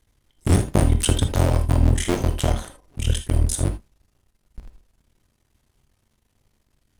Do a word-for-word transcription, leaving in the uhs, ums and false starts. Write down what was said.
Jak pani przeczytała w mamusi oczach, że śpiącą?